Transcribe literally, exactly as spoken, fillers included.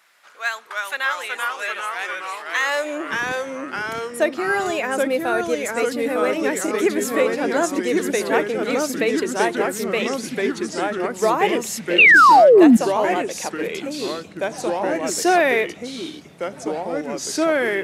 Well, well, finale, finale, finale, finale. Um, um, so Kiralee asked so me if I would give a speech at her wedding. I said, give a speech. I'd love to give a speech. I can give speeches. I can speak. Write a speech. That's a whole other cup of tea. That's a whole other cup of tea. That's a whole other cup of tea. So.